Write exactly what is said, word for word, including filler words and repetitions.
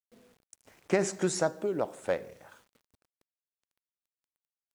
Qu'est-ce que ça peut leur faire?